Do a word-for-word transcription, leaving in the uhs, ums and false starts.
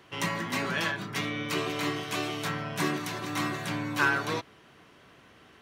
for you and me. I wrote